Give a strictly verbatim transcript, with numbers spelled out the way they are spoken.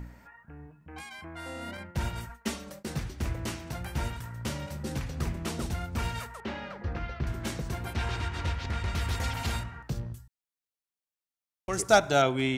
For start, uh, we